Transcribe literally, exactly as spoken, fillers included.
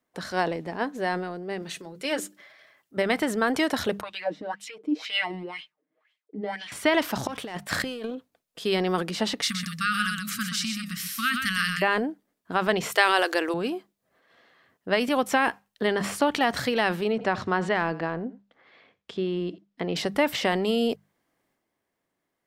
אחרי הלידה, זה היה מאוד משמעותי, אז באמת הזמנתי אותך לפה בגלל שרציתי שננסה לפחות להתחיל, כי אני מרגישה שכשמדובר על הגוף הנשי ובפרט על האגן, רב הנסתר על הגלוי, והייתי רוצה לנסות להתחיל להבין איתך מה זה האגן, כי אני אשתף שאני